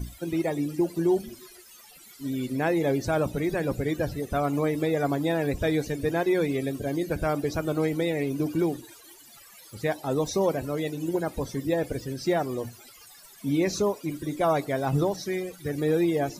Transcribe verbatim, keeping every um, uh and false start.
de ir al Hindú Club y nadie le avisaba a los periodistas, y los periodistas estaban nueve y media de la mañana en el Estadio Centenario y el entrenamiento estaba empezando a nueve y media en el Hindú Club. O sea, a dos horas, no había ninguna posibilidad de presenciarlo. Y eso implicaba que a las doce del mediodía,